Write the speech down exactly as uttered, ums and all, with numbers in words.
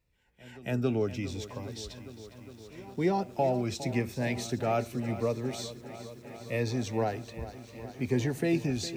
and the Lord Jesus Christ. We ought always to give thanks to God for you, brothers, as is right, because your faith is